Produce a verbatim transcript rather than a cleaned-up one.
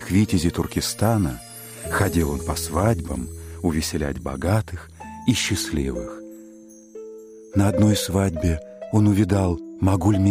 К витязи Туркестана ходил он по свадьбам увеселять богатых и счастливых. На одной свадьбе он увидал Магуль